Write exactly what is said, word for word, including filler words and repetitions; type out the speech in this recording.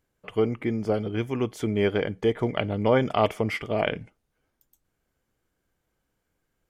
Röntgen seine revolutionäre Entdeckung einer neuen Art von Strahlen.